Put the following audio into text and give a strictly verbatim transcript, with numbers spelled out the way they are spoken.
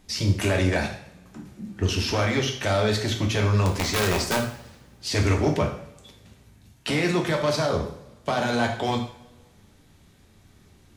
sin claridad. Los usuarios, cada vez que escuchan una noticia de esta, se preocupan. ¿Qué es lo que ha pasado? Para la con